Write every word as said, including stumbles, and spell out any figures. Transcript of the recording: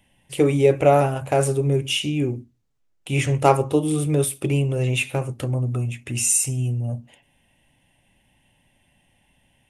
que eu ia pra casa do meu tio, que juntava todos os meus primos, a gente ficava tomando banho de piscina.